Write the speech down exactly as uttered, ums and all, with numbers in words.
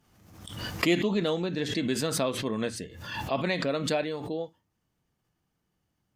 केतु की नवमी दृष्टि business house पर होने से अपने कर्मचारियों को